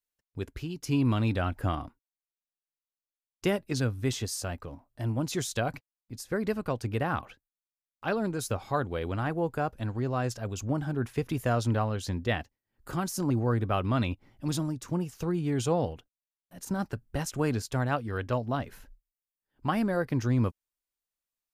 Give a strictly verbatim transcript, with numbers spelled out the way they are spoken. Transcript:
with P T money dot com. Debt is a vicious cycle, and once you're stuck, it's very difficult to get out. I learned this the hard way when I woke up and realized I was one hundred fifty thousand dollars in debt, constantly worried about money, and was only twenty-three years old. That's not the best way to start out your adult life. My American dream of